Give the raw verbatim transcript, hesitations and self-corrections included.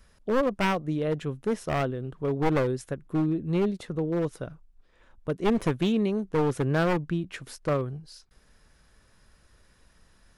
All about the edge of this island were willows that grew nearly to the water, but intervening there was a narrow beach of stones.